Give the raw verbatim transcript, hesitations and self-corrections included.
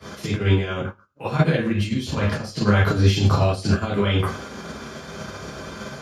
figuring out, well, how do I reduce my customer acquisition costs and how do I increase